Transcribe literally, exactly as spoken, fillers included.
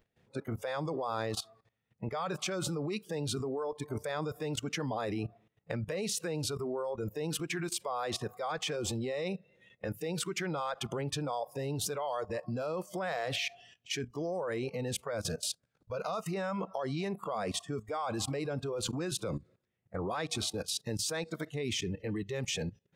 to confound the wise. And God hath chosen the weak things of the world to confound the things which are mighty, and base things of the world and things which are despised hath God chosen, yea, and things which are not, to bring to naught things that are, that no flesh should glory in his presence. But of him are ye in Christ, who of God is made unto us wisdom, and righteousness, and sanctification, and redemption,